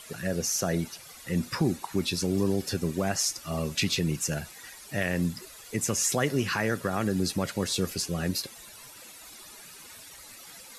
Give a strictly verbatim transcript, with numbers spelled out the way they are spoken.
I have a site in Puc, which is a little to the west of Chichen Itza. And it's a slightly higher ground and there's much more surface limestone.